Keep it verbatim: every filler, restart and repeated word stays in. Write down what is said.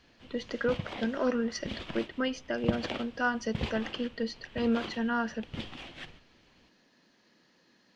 Kiituste grupid on olulised, kuid mõistagi on spontaansetel kiitustele emotsionaalsed.